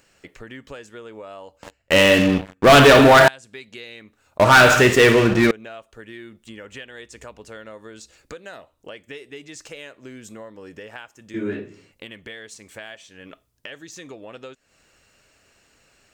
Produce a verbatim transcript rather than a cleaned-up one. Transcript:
Purdue plays really well, and Rondale Moore has a big game. Ohio State's able to do enough. Purdue, you know, generates a couple turnovers. But no, like, they, they just can't lose normally. They have to do it in embarrassing fashion. And every single one of those